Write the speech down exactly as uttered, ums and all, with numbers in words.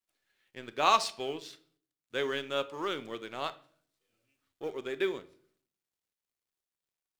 In the Gospels, they were in the upper room, were they not? What were they doing?